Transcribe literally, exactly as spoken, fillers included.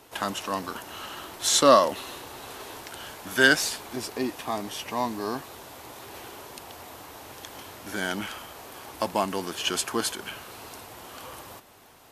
times stronger. So this is eight times stronger than a bundle that's just twisted.